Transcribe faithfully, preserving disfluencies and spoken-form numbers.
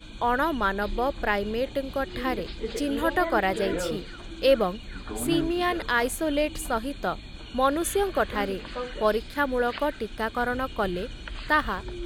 ଅଣମାନବ ପ୍ରାଇମେଟ୍‌ଙ୍କ ଠାରେ ଚିହ୍ନଟ କରାଯାଇଛି ଏବଂ ସିମିଆନ୍ ଆଇସୋଲେଟ୍ ସହିତ ମନୁଷ୍ୟଙ୍କଠାରେ ପରୀକ୍ଷାମୂଳକ ଟୀକାକରଣ କଲେ ତାହା